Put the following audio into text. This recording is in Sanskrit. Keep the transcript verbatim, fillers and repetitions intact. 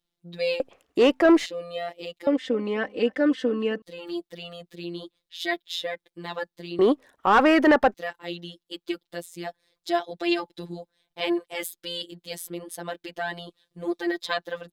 द्वे एकं शून्य एकं शून्य एकं शून्य त्रीणि त्रीणि त्रीणि षट् षट् नव त्रीणि आवेदनपत्र ऐडी इत्युक्तस्य च उपयोक्तुः एन् एस् पी इत्यस्मिन् समर्पितानि नूतनछात्रवृत्ति